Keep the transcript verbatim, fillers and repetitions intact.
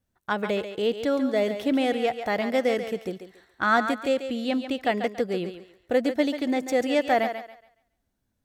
അവിടെ ഏറ്റവും ദൈർഘ്യമേറിയ തരംഗദൈർഘ്യത്തിൽ ആദ്യത്തെ പി എം ടി കണ്ടെത്തുകയും പ്രതിഫലിക്കുന്ന ചെറിയ തര